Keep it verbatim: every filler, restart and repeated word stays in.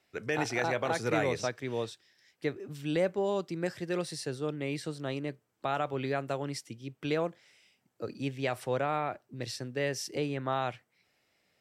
Μπαίνει σιγά σιγά πάνω στις ράγες. Ακριβώς. Και βλέπω ότι μέχρι τέλος της σεζόν ναι, ίσως να είναι πάρα πολύ ανταγωνιστική. Πλέον η διαφορά Mercedes έι εμ αρ